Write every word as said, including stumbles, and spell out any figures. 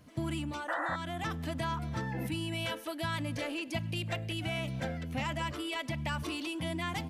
पूरी मारो मार रखदा फीमे अफगान जही जट्टी पट्टी वे फायदा किया जट्टा फीलिंग ना